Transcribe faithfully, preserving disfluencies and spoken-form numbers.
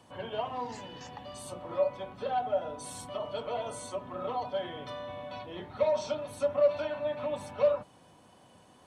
Клянусь супроти тебе ста тебе супроти, і кожен супротивник у скорбі.